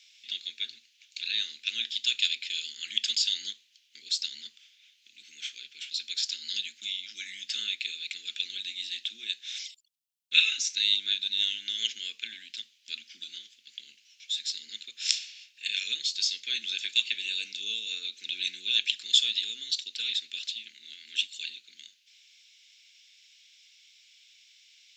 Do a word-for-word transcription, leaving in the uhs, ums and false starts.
en campagne. Et là, il y a un Père Noël qui toque avec euh, un lutin, c'est un nain. En gros, c'était un nain. Du coup, moi, je, pas, je pensais pas que c'était un nain. Et du coup, il jouait le lutin avec, avec un vrai Père Noël déguisé et tout. Et... Ah, il m'avait donné une orange, je me rappelle, le lutin. Enfin, du coup, le nain. Enfin, maintenant, je sais que c'est un nain, quoi. Et euh, ouais, non, c'était sympa. Il nous a fait croire qu'il y avait des rennes dehors, euh, qu'on devait les nourrir. Et puis, quand on sort, il dit, oh mince, trop tard, ils sont partis. Moi, j'y croyais, comme